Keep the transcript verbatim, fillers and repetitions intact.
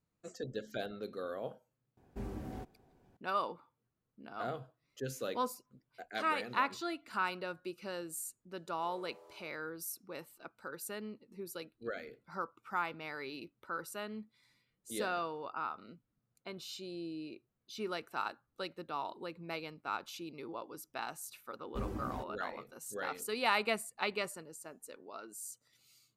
to defend the girl? No, no. Oh, just like well, ki- actually kind of, because the doll like pairs with a person who's like right. her primary person. So, yeah. um, and she she like thought like the doll like Megan thought she knew what was best for the little girl and right, all of this stuff. Right. So yeah, I guess I guess in a sense it was